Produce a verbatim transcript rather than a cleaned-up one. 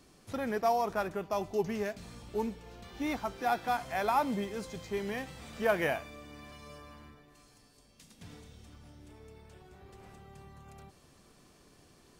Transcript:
दूसरे नेताओं और कार्यकर्ताओं को भी है, उनकी हत्या का ऐलान भी इस चिट्ठी में किया गया है।